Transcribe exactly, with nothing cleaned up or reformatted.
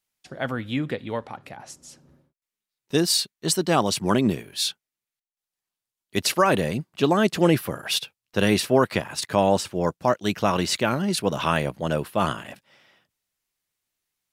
wherever you get your podcasts. This is the Dallas Morning News. It's Friday, July twenty-first. Today's forecast calls for partly cloudy skies with a high of one oh five.